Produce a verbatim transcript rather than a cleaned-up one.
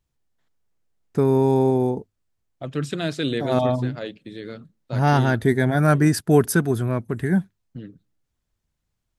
तो आप थोड़े से ना ऐसे लेवल थोड़े से अम, हाई कीजिएगा हाँ ताकि। हाँ ठीक है, मैं ना अभी स्पोर्ट्स से पूछूंगा आपको, ठीक है। हम्म।